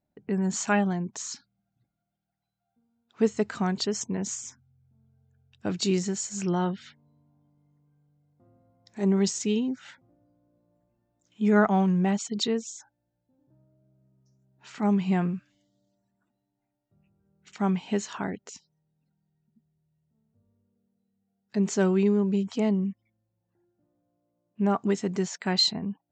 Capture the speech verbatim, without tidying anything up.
in the silence with the consciousness of Jesus' love, and receive your own messages from Him, from His heart. And so we will begin not with a discussion,